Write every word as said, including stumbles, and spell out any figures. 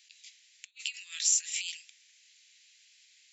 боги марса фильм